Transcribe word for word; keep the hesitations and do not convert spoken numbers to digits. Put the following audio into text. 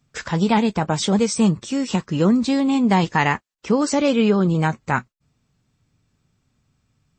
く限られた場所でせんきゅうひゃくよんじゅうねんだいから供されるようになった。